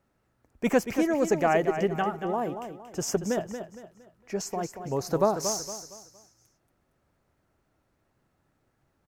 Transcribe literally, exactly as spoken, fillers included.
Because, because Peter was a guy that did not like to submit, just like most of us.